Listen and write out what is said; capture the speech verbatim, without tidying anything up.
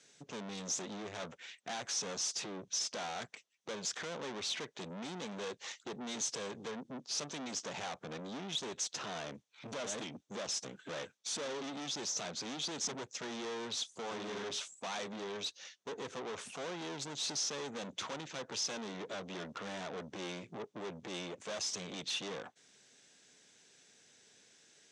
means that you have access to stock that is currently restricted, meaning that it needs to, there, something needs to happen, and usually it's time. Vesting. Right? Vesting, right. So usually it's time. So usually it's like three years, four years, five years. If it were four years, let's just say, then twenty-five percent of, of your grant would be would be vesting each year.